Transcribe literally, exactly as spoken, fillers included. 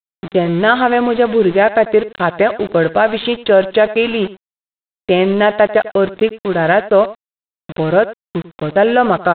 जेन्ना हांवें म्हज्या भुरग्या खातीर खातें उगडपा विशीं चर्चा केली तेन्ना ताच्या अर्थीक फुडाराचो बरोच हुसको जाल्लो म्हाका.